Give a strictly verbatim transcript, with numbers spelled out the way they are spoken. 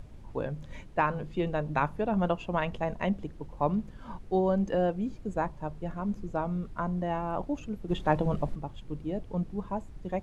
Cool. Dann vielen Dank dafür. Da haben wir doch schon mal einen kleinen Einblick bekommen. Und äh, wie ich gesagt habe, wir haben zusammen an der Hochschule für Gestaltung in Offenbach studiert und du hast direkt